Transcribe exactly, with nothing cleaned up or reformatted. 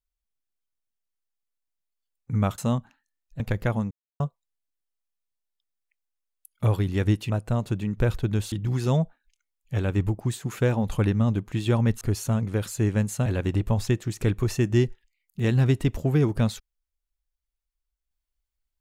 Marc un, un à quarante-trois. Or il y avait une atteinte d'une perte de ses douze ans. Elle avait beaucoup souffert entre les mains de plusieurs médecins. Que cinq, verset vingt-cinq. Elle avait dépensé tout ce qu'elle possédait, et elle n'avait éprouvé aucun souci.